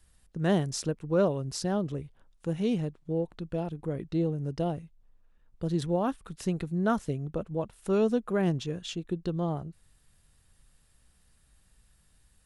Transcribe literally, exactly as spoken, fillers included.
The man slept well and soundly, for he had walked about a great deal in the day. But his wife could think of nothing but what further grandeur she could demand.